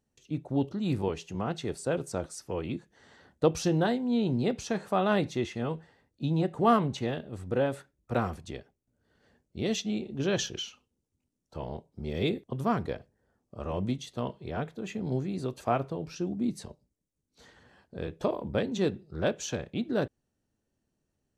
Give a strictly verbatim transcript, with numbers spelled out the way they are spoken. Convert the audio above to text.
i kłótliwość macie w sercach swoich, to przynajmniej nie przechwalajcie się i nie kłamcie wbrew prawdzie. Jeśli grzeszysz, to miej odwagę robić to, jak to się mówi, z otwartą przyłbicą. To będzie lepsze i dla